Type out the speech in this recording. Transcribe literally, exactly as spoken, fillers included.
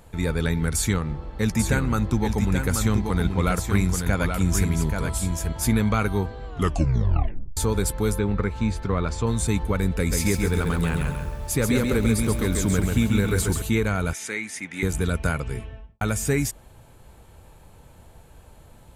día de la inmersión, el Titán mantuvo el comunicación mantuvo con el Polar Prince cada quince minutos. Cada quince. Sin embargo, la comenzó después de un registro a las once y cuarenta y siete de la mañana. Se había previsto que el sumergible resurgiera a las seis y diez de la tarde. A las seis